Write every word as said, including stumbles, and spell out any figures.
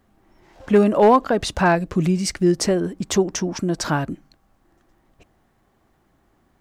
blev en overgrebspakke politisk vedtaget i to tusind og tretten.